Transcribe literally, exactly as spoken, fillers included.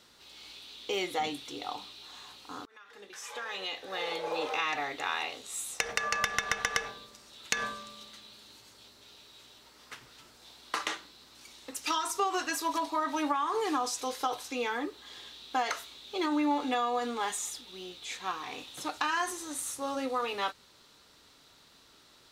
is ideal. Um, we're not going to be stirring it when we add our dyes. It's possible that this will go horribly wrong and I'll still felt the yarn, but you know, we won't know unless we try. So as this is slowly warming up,